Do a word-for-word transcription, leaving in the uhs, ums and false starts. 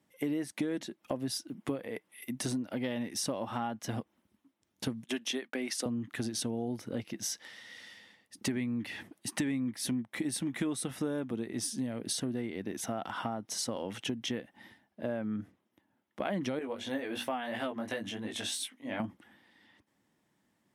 it is good, obviously, but it, it doesn't. Again, it's sort of hard to to judge it based on because it's so old. Like it's it's doing it's doing some it's some cool stuff there, but it is, you know, it's so dated. It's hard to sort of judge it. Um, but I enjoyed watching it. It was fine. It held my attention. It just, you know,